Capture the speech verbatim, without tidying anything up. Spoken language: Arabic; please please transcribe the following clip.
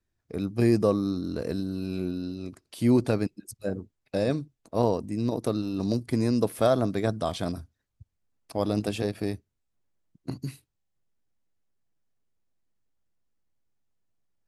البيضة ال- الكيوتة بالنسبة له، فاهم؟ اه دي النقطة اللي ممكن ينضف فعلا بجد عشانها. ولا انت شايف ايه؟